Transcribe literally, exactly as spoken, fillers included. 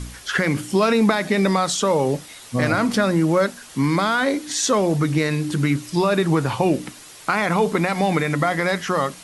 came flooding back into my soul. Oh. And I'm telling you what, my soul began to be flooded with hope. I had hope in that moment in the back of that truck.